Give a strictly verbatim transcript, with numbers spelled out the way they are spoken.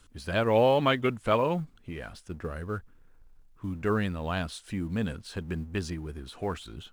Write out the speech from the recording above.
"Is that all, my good fellow?" he asked the driver, who during the last few minutes had been busy with his horses.